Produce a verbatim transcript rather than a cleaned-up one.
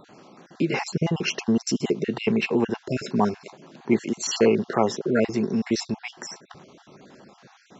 It has managed to mitigate the damage over the past month, with its sharing price rising in recent weeks.